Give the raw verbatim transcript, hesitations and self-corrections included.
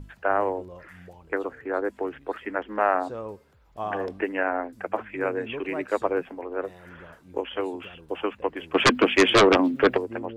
está o que a velocidade pois por si mesma eh, teña capacidade xurídica para desenvolver os seus os seus propios proxectos, e ese é un reto que temos.